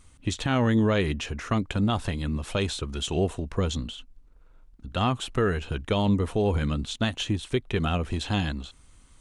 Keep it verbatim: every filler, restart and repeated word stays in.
His towering rage had shrunk to nothing in the face of this awful presence. The dark spirit had gone before him and snatched his victim out of his hands.